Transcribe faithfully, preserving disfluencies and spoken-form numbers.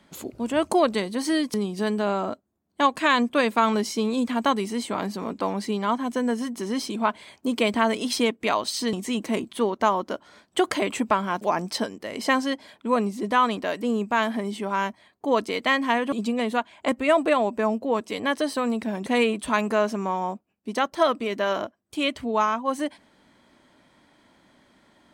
我觉得过节就是你真的要看对方的心意，他到底是喜欢什么东西，然后他真的是只是喜欢你给他的一些表示，你自己可以做到的就可以去帮他完成的。像是如果你知道你的另一半很喜欢过节，但他就已经跟你说诶不用不用我不用过节，那这时候你可能可以传个什么比较特别的贴图啊，或是